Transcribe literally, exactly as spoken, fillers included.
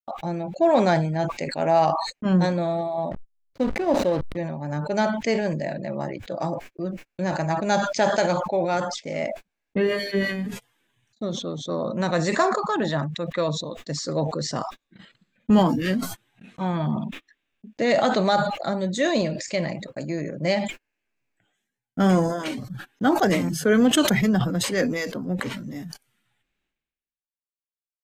あの、コロナになってから、あうん。の、徒競走っていうのがなくなってるんだよね、割と。あ、う、なんかなくなっちゃった学校があって。ええ、そうそうそう。なんか時間かかるじゃん、徒競走ってすごくさ。まあね。うん。で、あと、ま、あの、順位をつけないとか言うよね。うんうん。なんかね、うん。それもちょっと変な話だよね、と思うけどね。